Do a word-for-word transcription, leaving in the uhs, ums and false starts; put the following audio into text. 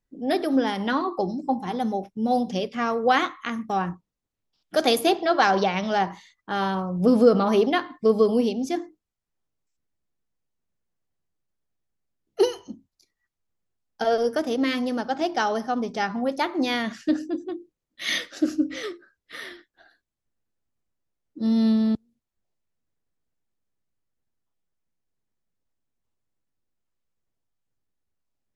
nói chung là nó cũng không phải là một môn thể thao quá an toàn, có thể xếp nó vào dạng là à, vừa vừa mạo hiểm đó, vừa vừa nguy hiểm chứ. Ừ, có thể mang nhưng mà có thấy cầu hay không thì Trà không có chắc nha. Ừm,